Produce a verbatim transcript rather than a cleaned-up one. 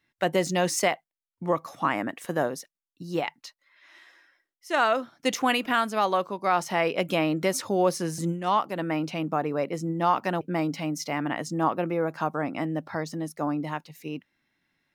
but there's no set requirement for those yet. So the twenty pounds of our local grass hay, again, this horse is not going to maintain body weight, is not going to maintain stamina, is not going to be recovering, and the person is going to have to feed